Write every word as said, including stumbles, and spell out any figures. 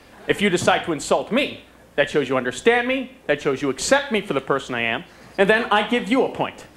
If you decide to insult me, that shows you understand me, that shows you accept me for the person I am, and then I give you a point.